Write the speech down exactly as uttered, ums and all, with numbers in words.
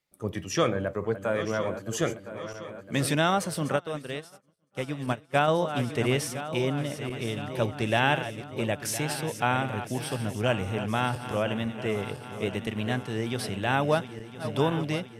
constitución, en la propuesta de nueva constitución. Mencionabas hace un rato, Andrés, que hay un marcado interés en el cautelar el acceso a recursos naturales. El más probablemente eh, determinante de ellos, el agua, donde